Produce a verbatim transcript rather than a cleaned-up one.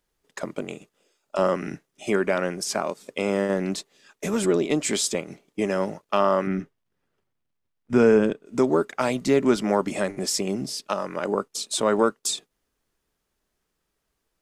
company um, here down in the South. And it was really interesting, you know. Um, the the work I did was more behind the scenes. Um, I worked, so I worked